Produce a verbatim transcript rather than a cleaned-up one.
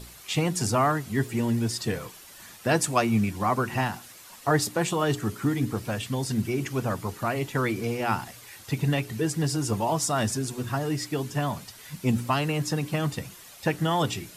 Chances are you're feeling this too. That's why you need Robert Half. Our specialized recruiting professionals engage with our proprietary A I to connect businesses of all sizes with highly skilled talent in finance and accounting, technology,